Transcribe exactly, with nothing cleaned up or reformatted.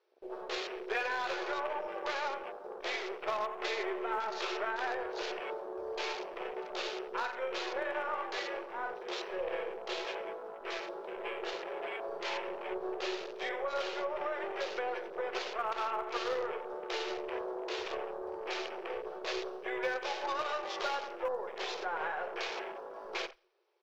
Then out of nowhere, you caught me by surprise. I couldn't help it, I just said you were doing your best with the proper. You never once tried to go your style.